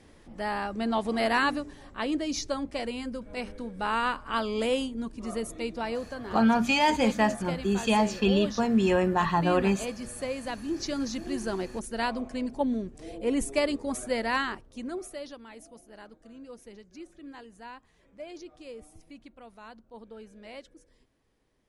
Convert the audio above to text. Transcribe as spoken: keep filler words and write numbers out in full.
da menor vulnerável, ainda estão querendo perturbar a lei no que diz respeito à eutanásia. Conocidas estas noticias, Filippo enviou embajadores. É de seis a vinte anos de prisão, é considerado um crime comum. Eles querem considerar que não seja mais considerado crime, ou seja, descriminalizar, desde que fique provado por dois médicos